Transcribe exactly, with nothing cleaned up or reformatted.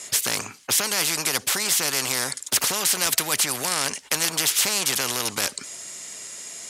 thing. Sometimes you can get a preset in here that's close enough to what you want and then just change it a little bit.